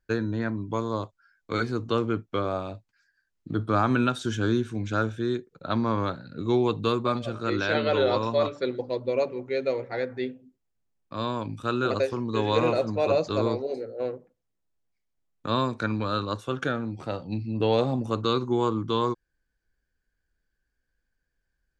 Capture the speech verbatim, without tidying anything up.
زي إن هي من بره رئيس الدار بيبقى بيبقى عامل نفسه شريف ومش عارف إيه، أما جوه الدار بقى اه، مشغل العيال بيشغل الأطفال مدورها. في المخدرات وكده والحاجات دي. اه مخلي هو الأطفال تش- تشغيل مدورها في الأطفال أصلا المخدرات. عموما، اه. اه كان م- الأطفال كانوا مخ... مدورها مخدرات جوه الدار.